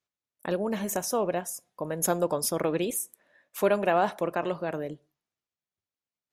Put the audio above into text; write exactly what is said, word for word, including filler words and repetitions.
Algunas de esas obras, comenzando con Zorro Gris, fueron grabadas por Carlos Gardel.